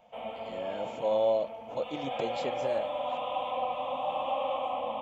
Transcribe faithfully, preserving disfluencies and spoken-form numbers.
Yeah, for for ill intentions. Uh.